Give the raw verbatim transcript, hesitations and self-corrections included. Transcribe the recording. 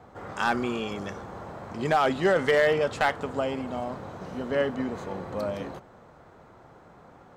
I mean, you know, you're a very attractive lady, you know. You're very beautiful, but